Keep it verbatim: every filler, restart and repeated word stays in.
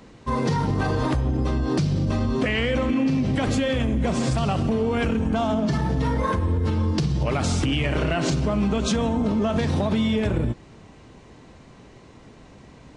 Pero nunca llegas a la puerta, o la cierras cuando yo la dejo abierta.